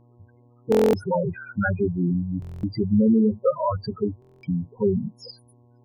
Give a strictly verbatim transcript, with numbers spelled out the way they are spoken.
All's Life magazine featured many of the article's key points.